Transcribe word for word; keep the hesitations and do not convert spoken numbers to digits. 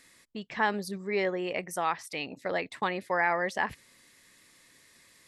becomes really exhausting for like twenty-four hours after